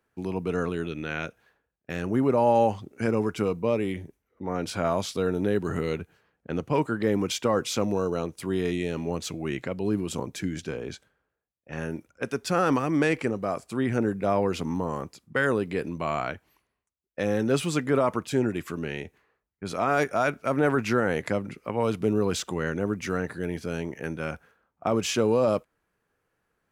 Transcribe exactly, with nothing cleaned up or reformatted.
a little bit earlier than that. And we would all head over to a buddy of mine's house there in the neighborhood, and the poker game would start somewhere around three a.m. once a week. I believe it was on Tuesdays. And at the time, I'm making about three hundred dollars a month, barely getting by. And this was a good opportunity for me because I, I, I've never drank. I've, I've always been really square, never drank or anything. And uh, I would show up.